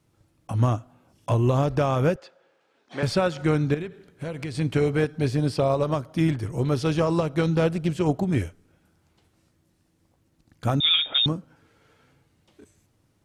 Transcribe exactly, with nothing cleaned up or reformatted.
Ama Allah'a davet, mesaj gönderip herkesin tövbe etmesini sağlamak değildir. O mesajı Allah gönderdi, kimse okumuyor. Kan mı?